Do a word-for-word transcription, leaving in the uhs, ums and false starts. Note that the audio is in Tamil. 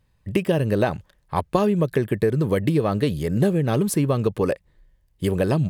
வட்டிக்காரங்கலாம் அப்பாவி மக்கள்கிட்ட இருந்து வட்டிய வாங்க என்ன வேணாலும் செய்வாங்க போல, இவங்கெல்லாம்